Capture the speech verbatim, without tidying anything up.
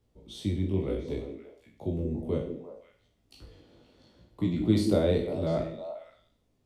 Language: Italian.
si ridurrebbe comunque. Quindi questa è la